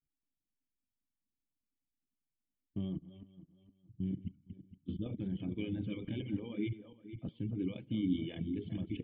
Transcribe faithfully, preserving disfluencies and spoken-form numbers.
إمم، إمم، إمم، إمم، بالضبط، أنا مش على كل الناس، أنا باتكلم اللي هو إيه، أصل أنت دلوقتي يعني لسه ما فيش